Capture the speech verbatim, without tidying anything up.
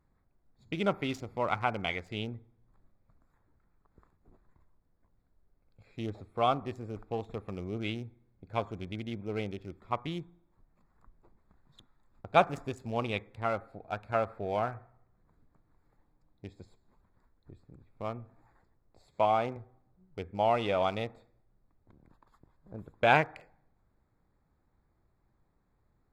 Speaking of P S four, I had a magazine. Here's the front. This is a poster from the movie. It comes with the D V D, Blu-ray, and digital copy. I got this this morning at Carrefour. At Carrefour. Here's the, here's the front. The spine with Mario on it. And the back.